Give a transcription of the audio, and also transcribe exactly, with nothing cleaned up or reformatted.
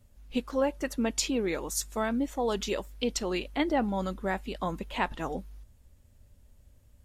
He collected materials for a mythology of Italy and a monography on the capital.